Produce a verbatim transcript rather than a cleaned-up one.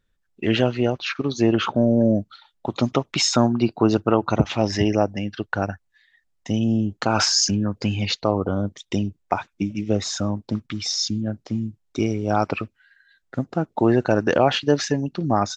Eu já vi altos cruzeiros com, com tanta opção de coisa para o cara fazer lá dentro, cara. Tem cassino, tem restaurante, tem parque de diversão, tem piscina, tem teatro, tanta coisa, cara. Eu acho que deve ser muito massa.